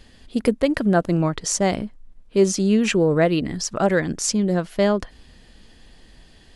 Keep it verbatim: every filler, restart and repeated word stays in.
He could think of nothing more to say. His usual readiness of utterance seemed to have failed him.